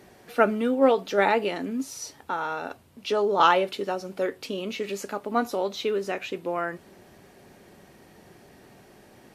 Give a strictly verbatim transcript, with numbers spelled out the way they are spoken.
From New World Dragons, uh, July of two thousand thirteen. She was just a couple months old. She was actually born